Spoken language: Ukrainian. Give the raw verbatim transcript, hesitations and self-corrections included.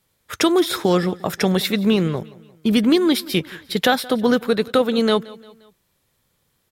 В чомусь схожу, а в чомусь відмінну. І відмінності ці часто були продиктовані необ...